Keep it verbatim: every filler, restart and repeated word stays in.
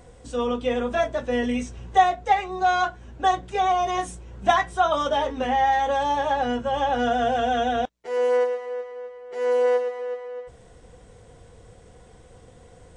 Solo quiero verte feliz, te tengo, me tienes, that's all that matters.